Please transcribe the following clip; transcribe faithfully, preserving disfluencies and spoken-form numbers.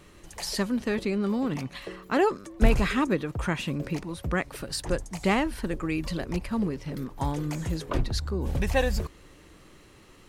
seven thirty in the morning. I don't make a habit of crashing people's breakfast, but Dev had agreed to let me come with him on his way to school.